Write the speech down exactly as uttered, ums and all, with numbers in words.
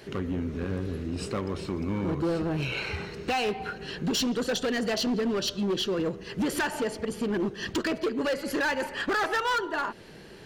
Pagimdė, jis tavo sūnus. O dievai. Taip, du šimtus aštuoniasdešimt dienų aš jį nešiojau. Visas jas prisimenu. Tu kaip tik buvai susiradęs Rozamundą!